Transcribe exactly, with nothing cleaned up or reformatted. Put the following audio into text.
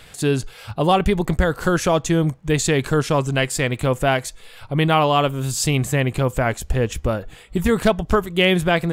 A lot of people compare Kershaw to him. They say Kershaw's the next Sandy Koufax. I mean, not a lot of us have seen Sandy Koufax pitch, but he threw a couple perfect games back in the